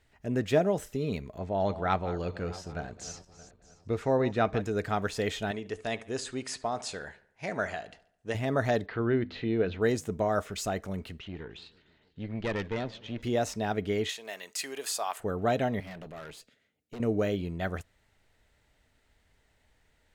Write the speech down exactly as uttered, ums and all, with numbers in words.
and the general theme of all Gravel Locos events. Before we jump into the conversation, I need to thank this week's sponsor, Hammerhead. The Hammerhead Karoo two has raised the bar for cycling computers. You can get advanced G P S navigation and intuitive software right on your handlebars in a way you never thought.